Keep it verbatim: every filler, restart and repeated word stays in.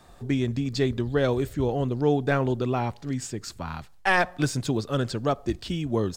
B and D J Darrell. If you are on the road, download the Live three sixty-five app. Listen to us uninterrupted. Keywords